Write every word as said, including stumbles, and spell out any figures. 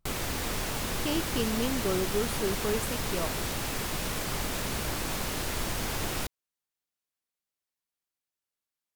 সেই ক্ষীণ-মীন গৰুবোৰ চুই কৰিছে কিয়?